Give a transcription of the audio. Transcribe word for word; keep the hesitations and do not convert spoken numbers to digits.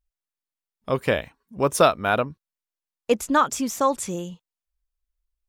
Okay, what's up, madam? It's not too salty.